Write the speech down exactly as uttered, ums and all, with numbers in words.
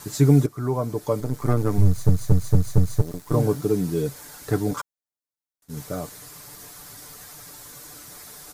지금 이제 근로감독관들은 그런 점은 쓴, 쓴, 쓴, 쓴, 쓴 그런 음. 것들은 이제 대부분 가니까